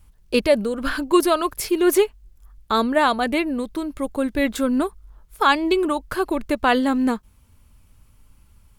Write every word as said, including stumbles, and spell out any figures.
এটা দুর্ভাগ্যজনক ছিল যে আমরা আমাদের নতুন প্রকল্পের জন্য ফাণ্ডিং রক্ষা করতে পারলাম না।